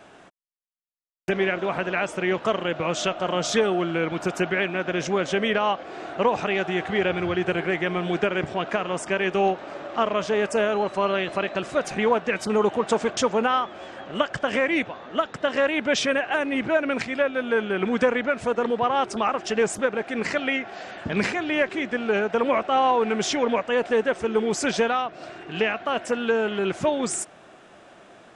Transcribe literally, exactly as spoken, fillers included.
زميل عبد الواحد العسري يقرب عشاق الرجاء والمتتبعين من هذه الاجواء الجميله. روح رياضيه كبيره من وليد الركراكي من المدرب خوان كارلوس كاريدو. الرجاء يتاهل والفريق الفتح يودع. نتمنى له كل التوفيق. شوف هنا لقطه غريبه لقطه غريبه شنآن يبان من خلال المدربين في هذه المباراه. ما عرفتش عليه السبب، لكن نخلي نخلي اكيد هذا المعطى ونمشيو المعطيات الاهداف المسجله اللي عطات الفوز.